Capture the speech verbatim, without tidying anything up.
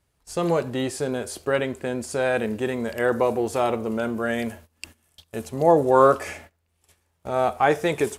somewhat decent at spreading Thinset and getting the air bubbles out of the membrane. It's more work. Uh, I think it's